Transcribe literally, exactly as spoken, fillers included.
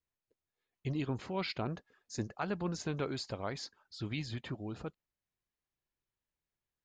In ihrem Vorstand sind alle Bundesländer Österreichs sowie Südtirol vertreten.